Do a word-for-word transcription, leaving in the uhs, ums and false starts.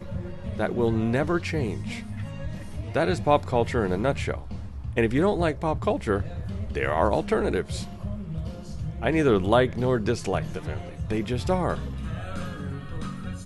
that will never change. That is pop culture in a nutshell. And if you don't like pop culture, there are alternatives. I neither like nor dislike the family. They just are.